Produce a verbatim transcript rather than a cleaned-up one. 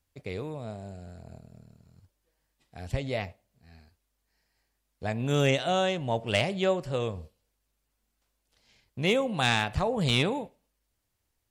cái kiểu à, thế gian à, là người ơi một lẽ vô thường, nếu mà thấu hiểu